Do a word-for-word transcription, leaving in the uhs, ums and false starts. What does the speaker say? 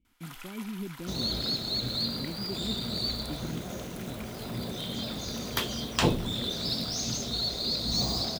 Why he had done that?